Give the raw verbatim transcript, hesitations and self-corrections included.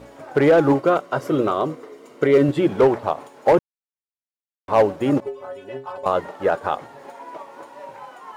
प्रियालू का असल नाम प्रियंजी लो था और बहाउद्दीन बुखारी ने आबाद किया था।